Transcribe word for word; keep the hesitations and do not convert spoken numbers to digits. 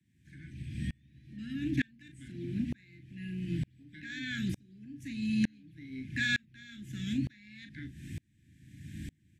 เก้าเก้าสองแปด